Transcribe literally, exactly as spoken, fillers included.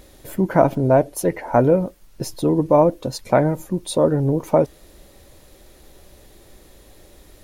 Der Flughafen Leipzig-Halle ist so gebaut, dass kleine Flugzeuge notfalls